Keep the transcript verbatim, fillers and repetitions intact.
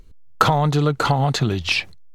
Condylar cartilage.